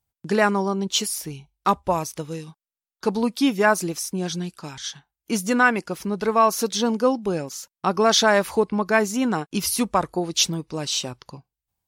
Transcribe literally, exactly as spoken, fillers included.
Глянула на часы. Опаздываю. Каблуки вязли в снежной каше. Из динамиков надрывался Джингл Беллс, оглашая вход магазина и всю парковочную площадку.